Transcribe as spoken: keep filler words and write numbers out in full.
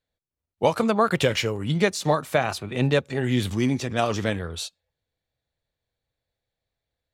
Welcome to Marketech Show, where you can get smart fast with in-depth interviews of leading technology vendors.